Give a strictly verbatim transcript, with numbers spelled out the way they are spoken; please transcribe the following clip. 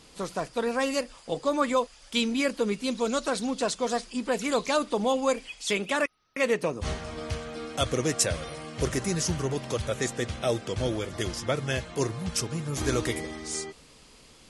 Los tractores Ryder o como yo, que invierto mi tiempo en otras muchas cosas y prefiero que Automower se encargue de todo. Aprovecha ahora, porque tienes un robot cortacésped Automower de Husqvarna por mucho menos de lo que crees.